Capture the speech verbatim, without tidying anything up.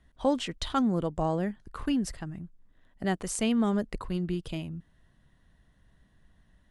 "Hold your tongue, little baller, the queen's coming." And at the same moment the queen bee came.